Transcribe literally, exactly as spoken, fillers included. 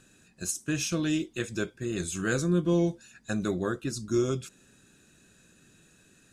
especially if the pay is reasonable and the work is good.